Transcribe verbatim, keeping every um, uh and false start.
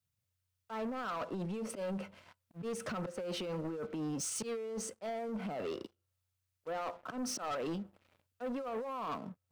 By now, if you think this conversation will be serious and heavy, well, I'm sorry, but you are wrong.